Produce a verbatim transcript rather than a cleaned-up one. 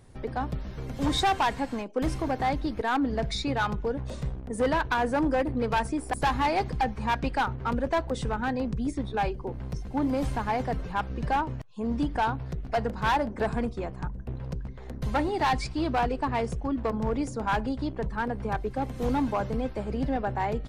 उषा पाठक ने पुलिस को बताया कि ग्राम लक्ष्मी रामपुर जिला आजमगढ़ निवासी सहायक अध्यापिका अमृता कुशवाहा ने बीस जुलाई को स्कूल में सहायक अध्यापिका हिंदी का पदभार ग्रहण किया था। वहीं राजकीय बालिका हाई स्कूल बमोरी सुहागी की प्रधान अध्यापिका पूनम बौद्ध ने तहरीर में बताया